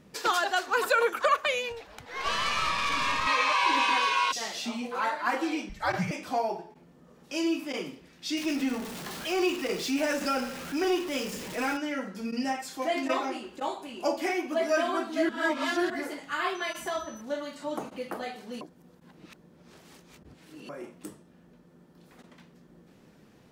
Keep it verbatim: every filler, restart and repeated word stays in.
Oh, that's why I started crying. She, I, I can get, I can get called anything. She can do anything. She has done many things, and I'm there the next fucking day. Then don't be, don't be. Okay, but like, like no, what you're, you're, you're, you're, person, I myself have literally told you to get like leave. Like,